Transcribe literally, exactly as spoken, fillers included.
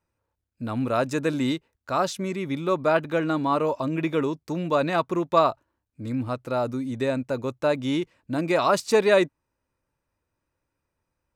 ನಮ್ ರಾಜ್ಯದಲ್ಲಿ ಕಾಶ್ಮೀರಿ ವಿಲ್ಲೋ ಬ್ಯಾಟ್ಗಳ್ನ ಮಾರೋ ಅಂಗ್ಡಿಗಳು ತುಂಬಾನೇ ಅಪ್ರೂಪ. ನಿಮ್ಹತ್ರ ಅದು ಇದೆ ಅಂತ ಗೊತ್ತಾಗಿ ನಂಗೆ ಆಶ್ಚರ್ಯ ಆಯ್ತು.